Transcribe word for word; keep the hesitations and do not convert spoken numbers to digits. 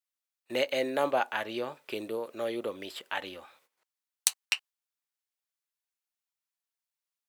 Ne en namba ariyo kendo noyudo mich ariyo.